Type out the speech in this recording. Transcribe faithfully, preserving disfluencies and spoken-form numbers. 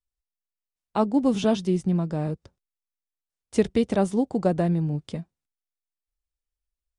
А губы в жажде изнемогают. Терпеть разлуку годами муки.